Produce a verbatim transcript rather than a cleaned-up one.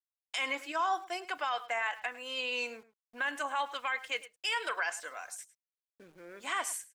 And if y'all think about that, I mean, mental health of our kids and the rest of us. Mm-hmm. Yes,